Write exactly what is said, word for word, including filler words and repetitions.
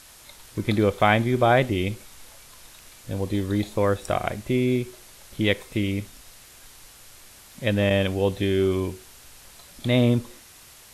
we can do a find view by I D, and we'll do resource.id, txt, and then we'll do name,